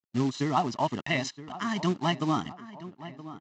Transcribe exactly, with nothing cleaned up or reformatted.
No, sir, I was offered a pass. I don't like the line. I don't like the line.